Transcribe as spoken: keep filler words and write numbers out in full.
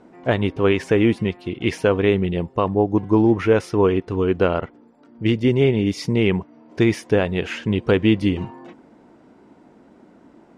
Они твои союзники и со временем помогут глубже освоить твой дар. В единении с ним ты станешь непобедим.